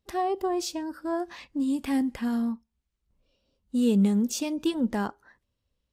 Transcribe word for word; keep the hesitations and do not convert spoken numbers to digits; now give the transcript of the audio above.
太多想和你探讨。也能签订的